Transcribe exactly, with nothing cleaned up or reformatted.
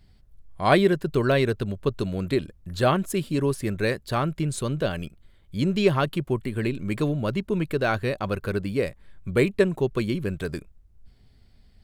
ஆயிரத்து தொள்ளாயிரத்து முப்பத்து மூன்றில் ஜான்சி ஹீரோஸ் என்ற சாந்தின் சொந்த அணி, இந்திய ஹாக்கி போட்டிகளில் மிகவும் மதிப்புமிக்கதாக அவர் கருதிய பெய்ட்டன் கோப்பையை வென்றது.